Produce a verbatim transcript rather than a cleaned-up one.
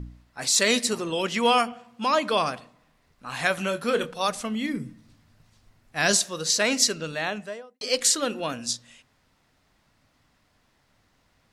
I say to the Lord, you are my God, and I have no good apart from you. As for the saints in the land, they are the excellent ones.